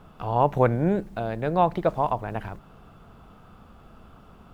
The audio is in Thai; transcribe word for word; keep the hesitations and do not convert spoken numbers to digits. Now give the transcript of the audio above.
อ๋อผลเอ่อเนื้องอกที่กระเพาะออกแล้วนะครับ